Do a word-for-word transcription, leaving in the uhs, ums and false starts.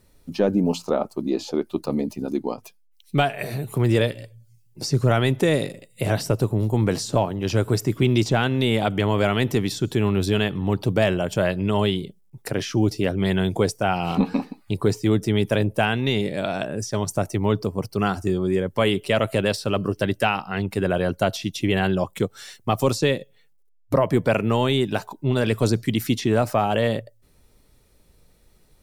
già dimostrato di essere totalmente inadeguate. Beh, come dire, sicuramente era stato comunque un bel sogno, cioè questi quindici anni abbiamo veramente vissuto in un'illusione molto bella, cioè noi cresciuti almeno in questa in questi ultimi trenta anni eh, siamo stati molto fortunati, devo dire. Poi è chiaro che adesso la brutalità anche della realtà ci, ci viene all'occhio, ma forse proprio per noi la, una delle cose più difficili da fare